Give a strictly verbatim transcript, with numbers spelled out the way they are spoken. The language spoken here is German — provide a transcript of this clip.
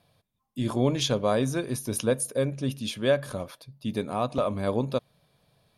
Ironischerweise ist es letztendlich die Schwerkraft, die den Adler am Herunterfallen